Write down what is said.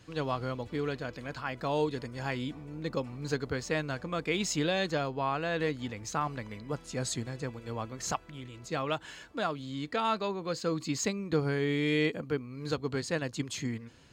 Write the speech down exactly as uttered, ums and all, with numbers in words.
咁就話佢嘅目標咧就係定得太高，就定係呢個五十個 percent 啦。咁啊幾時咧就係話咧，你二零三零年屈指一算咧，即係換句話講，十二年之後啦。咁由而家嗰個個數字升到去譬如五十個 percent 係佔全